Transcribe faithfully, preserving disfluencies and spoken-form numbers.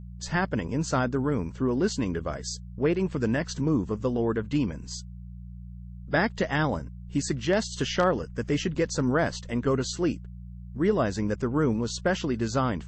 happening inside the room through a listening device, waiting for the next move of the Lord of Demons. Back to Alan, he suggests to Charlotte that they should get some rest and go to sleep, realizing that the room was specially designed